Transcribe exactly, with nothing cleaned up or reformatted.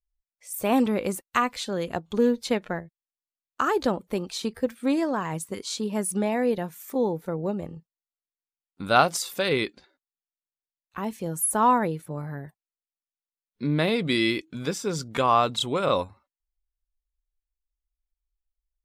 Sandra is actually a blue chipper. I don't think she could realize that she has married a fool for women. That's fate. I feel sorry for her. Maybe this is God's will.